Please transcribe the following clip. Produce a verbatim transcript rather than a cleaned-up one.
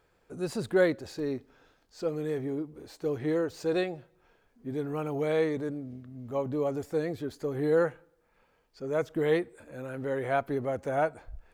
This is great to see so many of you still here, sitting. You didn't run away, you didn't go do other things, you're still here. So that's great, and I'm very happy about that.